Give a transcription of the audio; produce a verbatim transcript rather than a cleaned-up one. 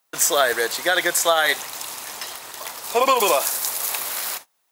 Good slide, Rich. You got a good slide.